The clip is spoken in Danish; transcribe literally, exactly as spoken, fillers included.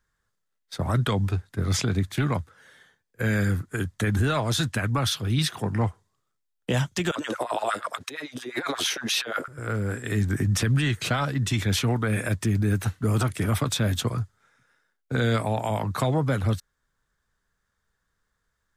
Så var han dumpet. Det er der slet ikke tvivl om. Øh, den hedder også Danmarks Riges Grundlov. Ja, det gør den. Og, og der ligger der, synes jeg, øh, en, en temmelig klar indikation af, at det er noget, der gælder for territoriet. Øh, og, og kommer man her